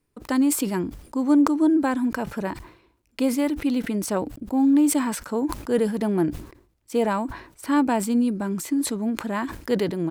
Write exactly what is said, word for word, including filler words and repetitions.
सप्ताहनि सिगां, गुबुन गुबुन बारहुंखाफोरा गेजेर फिलीपिन्सआव गंनै जाहाजखौ गोदोहोदोंमोन, जेराव सा बाजिनि बांसिन सुबुंफोरा गोदोदोंमोन।